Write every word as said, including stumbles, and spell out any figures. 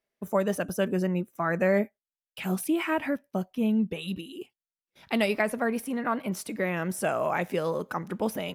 before this episode goes any farther, Kelsey had her fucking baby. I know you guys have already seen it on Instagram, so I feel comfortable saying